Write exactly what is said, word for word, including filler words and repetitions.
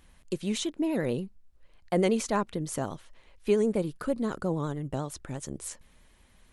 if you should marry, and then he stopped himself, feeling that he could not go on in Belle's presence.